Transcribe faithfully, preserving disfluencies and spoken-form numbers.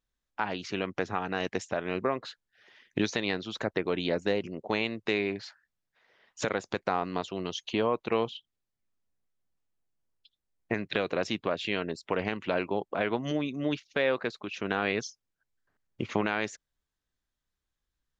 ahí sí lo empezaban a detestar en el Bronx. Ellos tenían sus categorías de delincuentes, se respetaban más unos que otros, entre otras situaciones. Por ejemplo, algo, algo muy, muy feo que escuché una vez, y fue una vez